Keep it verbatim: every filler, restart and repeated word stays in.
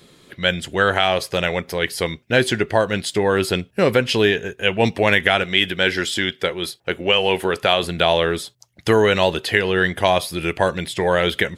Men's Warehouse. Then I went to like some nicer department stores. And, you know, eventually at one point I got a made to measure suit that was like well over a thousand dollars. Throw in all the tailoring costs of the department store. I was getting